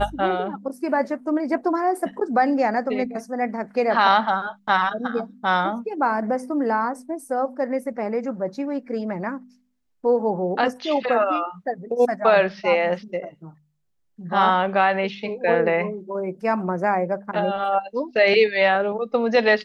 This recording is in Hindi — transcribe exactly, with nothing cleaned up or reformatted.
हाँ उसके बाद जब तुमने जब तुम्हारा सब कुछ बन गया ना, तुमने ठीक है। दस मिनट ढक के रखा, हाँ हाँ हाँ बन गया, हाँ हाँ। उसके बाद बस तुम लास्ट में सर्व करने से पहले जो बची हुई क्रीम है ना, हो हो हो उसके अच्छा, ऊपर से सज, सजा ऊपर दो, से गार्निशिंग ऐसे। कर दो। वाह, हाँ गार्निशिंग कर ओए ले। ओए ओए, क्या मजा आएगा खाने में आ, तो। सही में यार, वो तो मुझे